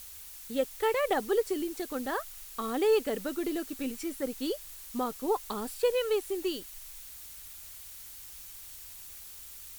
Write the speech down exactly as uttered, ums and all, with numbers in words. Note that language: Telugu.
ఎక్కడా డబ్బులు చెల్లించకుండా ఆలయ గర్భగుడిలోకి పిలిచేసరికి మాకు ఆశ్చర్యం వేసింది.